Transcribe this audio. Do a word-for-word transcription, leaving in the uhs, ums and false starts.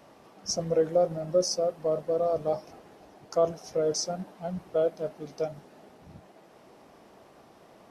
Some regular members are Barbara Lahr, Carl Frierson and Pat Appleton.